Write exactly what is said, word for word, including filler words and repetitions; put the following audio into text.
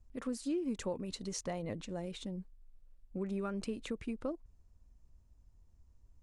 It was you who taught me to disdain adulation. Will you unteach your pupil?